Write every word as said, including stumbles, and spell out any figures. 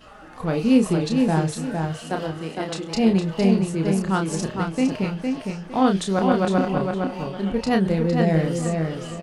Quite easy to fasten some of the entertaining things he was constantly thinking onto other people and pretend they were theirs.